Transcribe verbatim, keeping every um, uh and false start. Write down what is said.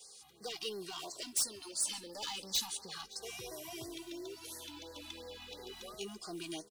da Ingwer auch entzündungshemmende Eigenschaften hat. In Kombination